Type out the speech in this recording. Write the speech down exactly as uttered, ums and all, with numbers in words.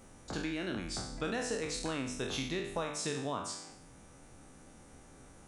to be enemies. Vanessa explains that she did fight Sid once.